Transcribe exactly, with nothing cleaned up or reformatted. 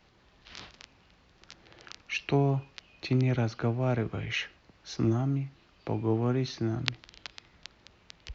Что ты не разговариваешь с нами? Поговори с нами.